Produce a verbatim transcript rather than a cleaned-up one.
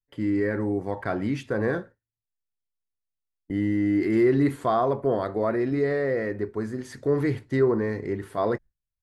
que era o vocalista, né? E ele fala, bom, agora ele é, depois ele se converteu, né? Ele fala